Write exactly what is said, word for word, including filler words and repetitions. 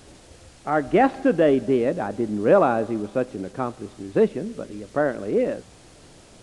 Our guest today did. I didn't realize he was such an accomplished musician, but he apparently is.